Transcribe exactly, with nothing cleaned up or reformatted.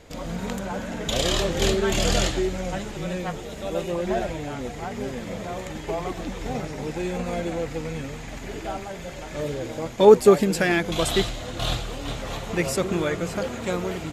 बहुत जोखिम छ यहाँको बस्ती देखिसक्नु भएको छ।